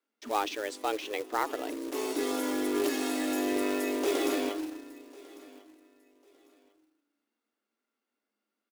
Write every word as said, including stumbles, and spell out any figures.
Dishwasher is functioning properly.